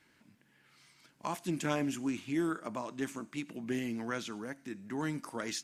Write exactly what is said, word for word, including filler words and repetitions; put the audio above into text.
Oftentimes we hear about different people being resurrected during Christ's